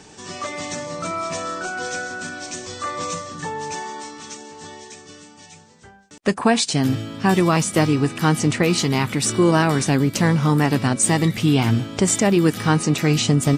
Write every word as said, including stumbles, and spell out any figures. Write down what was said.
The question, how do I study with concentration after school hours? I return home at about seven p m to study with concentrations and